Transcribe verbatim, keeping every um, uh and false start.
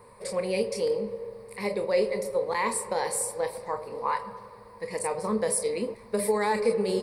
twenty eighteen, I had to wait until the last bus left the parking lot because I was on bus duty before I could meet